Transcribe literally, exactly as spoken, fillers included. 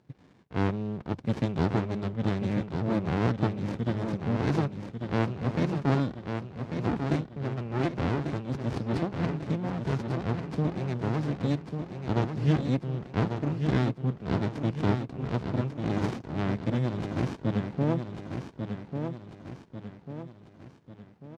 Ähm, abgesehen davon, wenn dann wieder eine Euro in Arbeit ist, wieder was in Häusern. Ähm, auf jeden Fall, ähm, auf jeden Fall denken, wenn man neu baut, dann ist das sowieso kein Thema, dass es auf zu enge Maße geht, aber hier eben aufgrund der guten Arbeitswirtschaft und aufgrund des äh, geringeren Stress für den Co.